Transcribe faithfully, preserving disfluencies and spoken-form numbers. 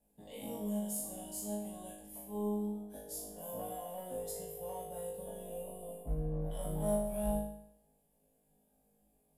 Even when it starts looking like a fool, somehow I always can fall back on you. I'm not proud.